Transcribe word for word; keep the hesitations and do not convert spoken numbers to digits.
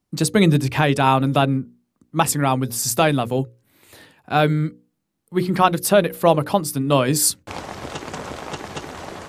just bringing the decay down and then messing around with the sustain level, um, we can kind of turn it from a constant noise